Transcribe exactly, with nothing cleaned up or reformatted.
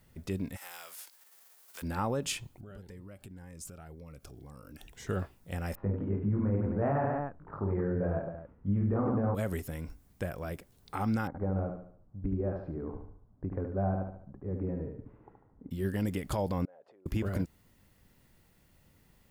They didn't have the knowledge, right. but they recognized that I wanted to learn. Sure. And I think if you make that clear that you don't know everything, that like, I'm not going to B S you, because that, again, it, you're going to get called on that too. People right. can